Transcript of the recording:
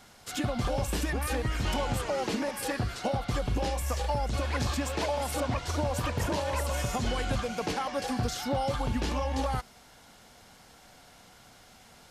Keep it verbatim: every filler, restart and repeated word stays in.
Get them all stinted, flows augmented, off the boss. The author is just awesome across the cross. I'm whiter than the powder through the straw when you blow line.